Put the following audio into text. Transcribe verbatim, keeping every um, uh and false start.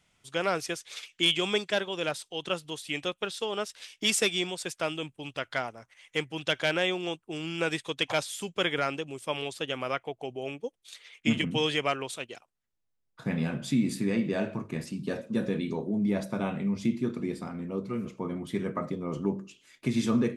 ganancias y yo me encargo de las otras doscientas personas y seguimos estando en Punta Cana. En Punta Cana hay un ho- una discoteca súper grande, muy famosa llamada Cocobongo y yo Ujú. puedo llevarlos allá. Genial. Sí, sería ideal porque así ya, ya te digo, un día estarán en un sitio, otro día estarán en el otro y nos podemos ir repartiendo los grupos. Que si son de